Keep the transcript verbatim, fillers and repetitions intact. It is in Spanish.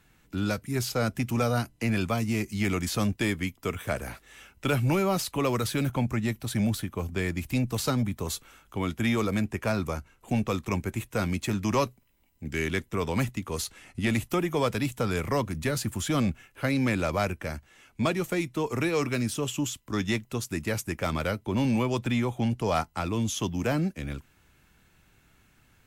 La pieza titulada En el Valle y el Horizonte, Víctor Jara. Tras nuevas colaboraciones con proyectos y músicos de distintos ámbitos, como el trío La Mente Calva, junto al trompetista Michel Durot, de Electrodomésticos, y el histórico baterista de rock, jazz y fusión, Jaime Labarca, Mario Feito reorganizó sus proyectos de jazz de cámara con un nuevo trío junto a Alonso Durán en el